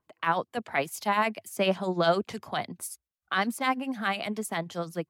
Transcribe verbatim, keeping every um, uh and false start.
without the price tag, say hello to Quince. I'm snagging high-end essentials like